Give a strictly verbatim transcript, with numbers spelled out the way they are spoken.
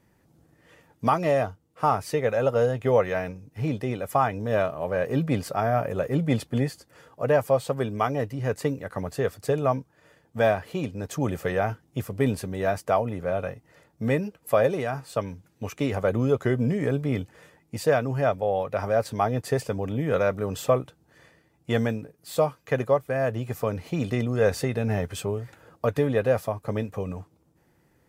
Mange af jer har sikkert allerede gjort jer en hel del erfaring med at være elbilsejer eller elbilsbilist, og derfor så vil mange af de her ting, jeg kommer til at fortælle om, være helt naturlige for jer i forbindelse med jeres daglige hverdag. Men for alle jer, som måske har været ude og købe en ny elbil, især nu her, hvor der har været så mange Tesla Model Y, der er blevet solgt, jamen så kan det godt være, at I kan få en hel del ud af at se den her episode, og det vil jeg derfor komme ind på nu.